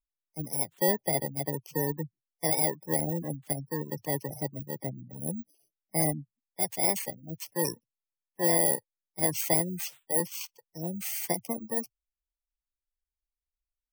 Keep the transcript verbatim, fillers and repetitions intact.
an answer that another could have grown and center with those that have never been known. And that's awesome. That's the, the, uh, Sen's first and second book.